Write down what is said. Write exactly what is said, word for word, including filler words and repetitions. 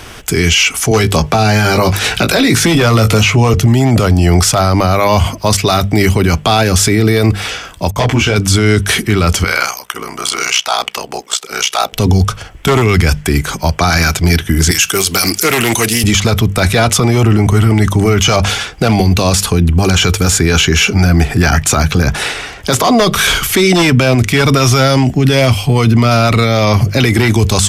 és folyt a pályára. Hát elég szégyenletes volt mindannyiunk számára azt látni, hogy a pálya szélén a kapusedzők, illetve a különböző stábtagok, stábtagok törölgették a pályát mérkőzés közben. Örülünk, hogy így is le tudták játszani, örülünk, hogy Römnikó Völcsa nem mondta azt, hogy balesetveszélyes és nem játsszák le. Ezt annak fényében kérdezem, ugye, hogy már elég régóta